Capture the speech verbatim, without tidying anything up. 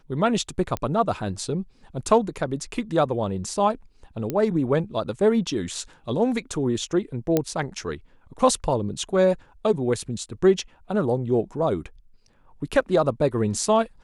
We managed to pick up another hansom and told the cabby to keep the other one in sight, and away we went like the very deuce, along Victoria Street and Broad Sanctuary, across Parliament Square, over Westminster Bridge and along York Road. We kept the other beggar in sight